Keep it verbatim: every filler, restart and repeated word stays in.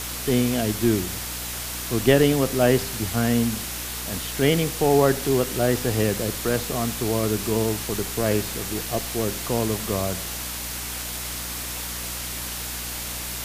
thing I do, forgetting what lies behind and straining forward to what lies ahead, I press on toward the goal for the prize of the upward call of God